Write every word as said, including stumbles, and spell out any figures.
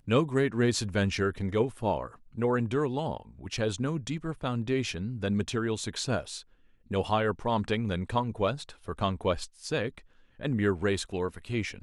No great race adventure can go far, nor endure long, which has no deeper foundation than material success, no higher prompting than conquest for conquest's sake, and mere race glorification.